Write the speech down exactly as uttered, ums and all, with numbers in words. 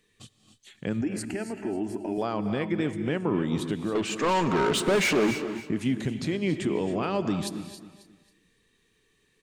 And these chemicals allow negative memories to grow stronger, especially if you continue to allow these